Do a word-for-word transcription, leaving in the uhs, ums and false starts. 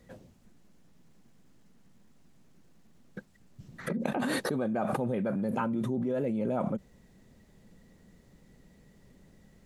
คือเหมือนแบบผมเห็นแบบในตาม YouTube เยอะอะไรเงี้ยแล้วแบบ